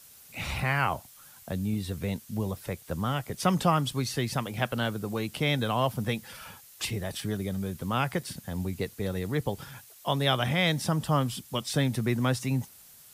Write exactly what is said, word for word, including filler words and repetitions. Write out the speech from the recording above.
how a news event will affect the market. Sometimes we see something happen over the weekend and I often think, gee, that's really going to move the markets, and we get barely a ripple. On the other hand, sometimes what seem to be the most in-